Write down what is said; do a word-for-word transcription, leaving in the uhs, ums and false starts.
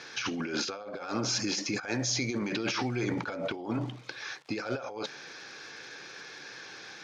Schule Sargans ist die einzige Mittelschule im Kanton, die alle Aus